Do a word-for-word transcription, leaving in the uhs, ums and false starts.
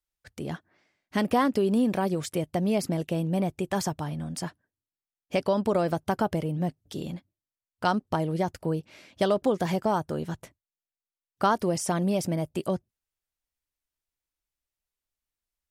vauhtia. Hän kääntyi niin rajusti, että mies melkein menetti tasapainonsa. He kompuroivat takaperin mökkiin. Kamppailu jatkui ja lopulta he kaatuivat. Kaatuessaan mies menetti ot.